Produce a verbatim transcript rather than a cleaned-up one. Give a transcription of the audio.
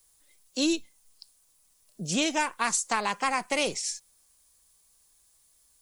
y llega hasta la cara tres.